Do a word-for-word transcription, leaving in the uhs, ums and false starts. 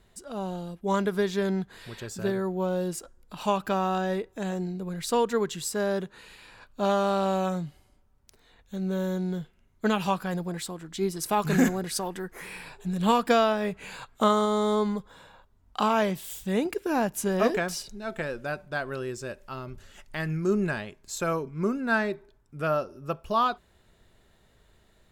uh, WandaVision. Which I said. There was Hawkeye and The Winter Soldier, which you said. Uh, and then... Or not Hawkeye and the Winter Soldier. Jesus. Falcon and the Winter Soldier. And then Hawkeye. Um, I think that's it. Okay. Okay. That, that really is it. Um, and Moon Knight. So Moon Knight, the, the plot